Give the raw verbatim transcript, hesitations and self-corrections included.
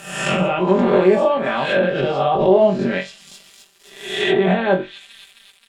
I'm going to go now. It belongs to me. You had